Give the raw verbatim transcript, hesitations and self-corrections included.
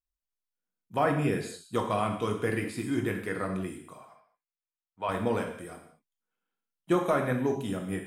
Vai mies, joka antoi periksi yhden kerran liikaa? Vai molempia? Jokainen lukija miettii